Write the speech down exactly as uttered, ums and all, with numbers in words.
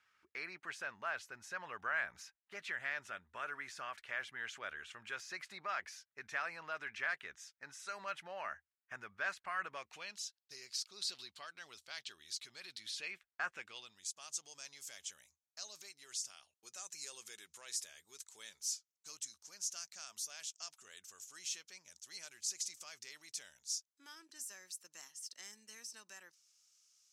eighty percent less than similar brands. Get your hands on buttery soft cashmere sweaters from just sixty bucks, Italian leather jackets, and so much more. And the best part about Quince, they exclusively partner with factories committed to safe, ethical, and responsible manufacturing. Elevate your style without the elevated price tag with Quince. Go to quince.com slash upgrade for free shipping and three sixty-five day returns. Mom deserves the best, and there's no better...